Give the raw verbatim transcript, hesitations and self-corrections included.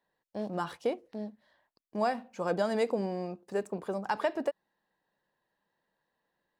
mmh. marqué. Mmh. Ouais, j'aurais bien aimé qu'on peut-être qu'on me présente. Après, peut-être